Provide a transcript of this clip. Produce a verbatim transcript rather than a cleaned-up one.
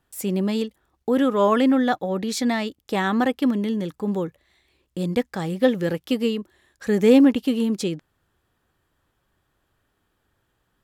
സിനിമയിൽ ഒരു റോളിനുള്ള ഓഡിഷനായി ക്യാമറയ്ക്ക് മുന്നിൽ നിൽക്കുമ്പോൾ എൻറെ കൈകൾ വിറയ്ക്കുകയും ഹൃദയമിടിക്കുകയും ചെയ്തു.